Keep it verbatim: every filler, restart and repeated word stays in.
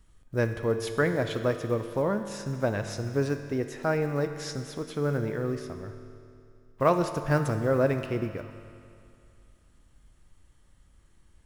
Then towards spring I should like to go to Florence and Venice and visit the Italian lakes and Switzerland in the early summer. But all this depends on your letting Katie go.